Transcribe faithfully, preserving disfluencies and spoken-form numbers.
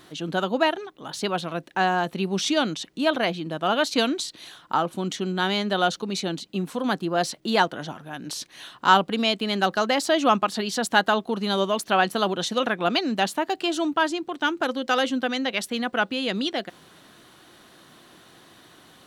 La Junta de Govern, les seves atribucions i el règim de delegacions, el funcionament de les comissions informatives i altres òrgans. El primer tinent d'alcaldessa, Joan Parcerís, ha estat el coordinador dels treballs d'elaboració del reglament. Destaca que és un pas important per dotar l'Ajuntament d'aquesta eina pròpia i a mida.